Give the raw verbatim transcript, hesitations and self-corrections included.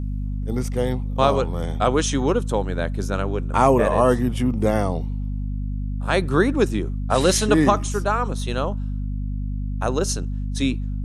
in this game. Well, oh, I would, man. I wish you would have told me that because then I wouldn't have. I would have argued you down. I agreed with you. I listened Jeez. to Puckstradamus, you know? I listened. See,